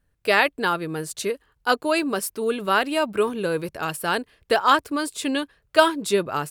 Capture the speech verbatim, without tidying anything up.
Cat ناوِ منٛز چھِ اکوے مستوٗل واریاہ برٛونٛہہ لٲوِتھ آسان تہٕ اتھ منٛز چھُنہٕ کانٛہہ جِب آسان۔